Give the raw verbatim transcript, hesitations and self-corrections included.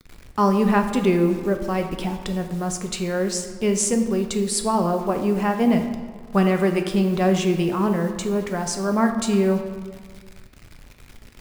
"All you have to do," replied the captain of the musketeers, "is simply to swallow what you have in it, whenever the king does you the honor to address a remark to you."